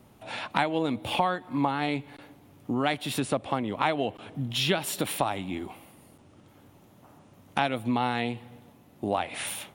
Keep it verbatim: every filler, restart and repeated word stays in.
I will impart my righteousness upon you. I will justify you out of my life.